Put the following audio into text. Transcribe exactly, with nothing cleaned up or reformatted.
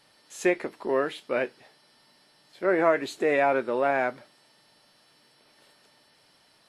sick, of course, but it's very hard to stay out of the lab.